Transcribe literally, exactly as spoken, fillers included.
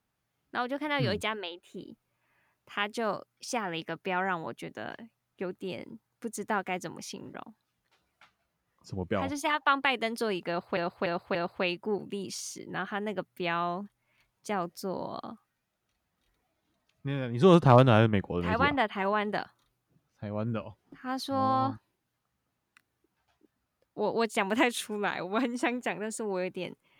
然后我就看到有一家媒体、嗯、他就下了一个标，让我觉得有点不知道该怎么形容。什么标？他就是要帮拜登做一个回回回回顾历史，然后他那个标叫做……你说的是台湾的还是美国的？台湾的，台湾的，台湾的、哦。他说。哦我我讲不太出来，我很想讲，但是我有点